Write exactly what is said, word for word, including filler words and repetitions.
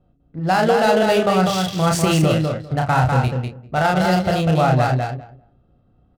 Lalo-lalo na yung mga, mga sailor na Catholic. Marami nilang paniniwala